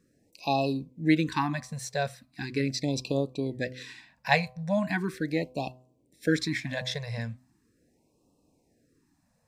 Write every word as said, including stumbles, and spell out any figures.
uh, reading comics and stuff, uh, getting to know his character. But I won't ever forget that first introduction to him.